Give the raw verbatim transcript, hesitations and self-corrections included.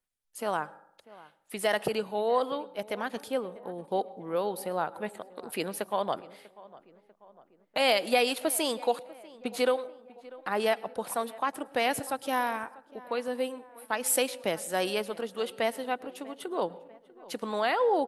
Sei lá. Fizeram aquele rolo. É temaki aquilo? O ro- o roll, sei lá. Como é que. Enfim, não sei qual é o nome. É, e aí, tipo assim, cort- pediram. Aí a a porção de quatro peças, só que a o coisa vem. Faz seis peças. Aí as outras duas peças vai pro to go to go. Tipo, não é o